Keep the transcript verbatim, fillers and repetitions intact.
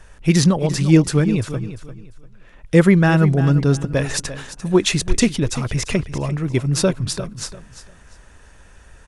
He does not want to yield to any of them. Every man and woman does the best of which his particular type is capable under a given circumstance.